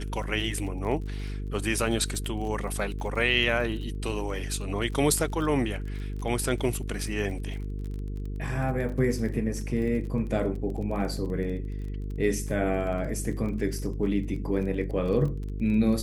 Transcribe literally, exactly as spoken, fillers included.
correísmo, ¿no? Los diez años que estuvo Rafael Correa y, y todo eso, ¿no? ¿Y cómo está Colombia? ¿Cómo están con su presidente? Ah, vea, pues me tienes que contar un poco más sobre esta, este contexto político en el Ecuador. No